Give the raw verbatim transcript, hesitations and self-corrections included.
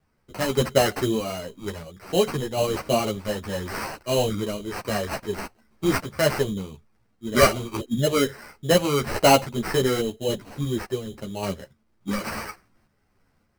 it kind of gets back to, uh, you know, Fortunate always thought of it as, oh, you know, this guy's just, he's depressing me. You know, yeah. he, he never, never stopped to consider what he was doing to Marvin. Yeah.